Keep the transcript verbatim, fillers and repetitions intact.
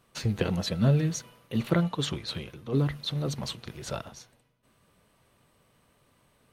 Las internacionales, el franco suizo y el dólar son las más utilizadas.